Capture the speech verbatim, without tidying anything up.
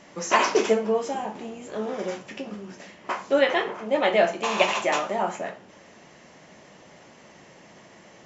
actually damn gross ah please ugh the freaking gross no that time then my dad was eating Ya-Jiao then I was like